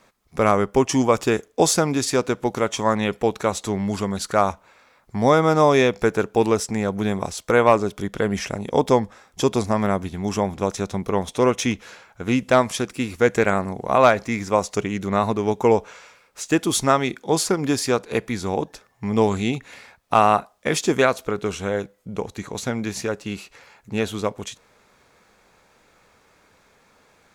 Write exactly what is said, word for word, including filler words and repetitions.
Práve počúvate osemdesiate pokračovanie podcastu Mužom bodka es ká. Moje meno je Peter Podlesný a budem vás prevádzať pri premýšľaní o tom, čo to znamená byť mužom v dvadsiatom prvom storočí. Vítam všetkých veteránov, ale aj tých z vás, ktorí idú náhodou okolo. Ste tu s nami osemdesiat epizód, mnohí, a ešte viac, pretože do tých osemdesiatich nie sú započítané